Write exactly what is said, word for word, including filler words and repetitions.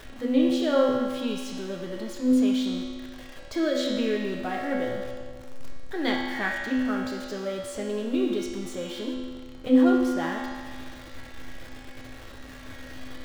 The nuncio refused to deliver the dispensation till it should be renewed by Urban, and that crafty pontiff delayed sending a new dispensation in hopes that,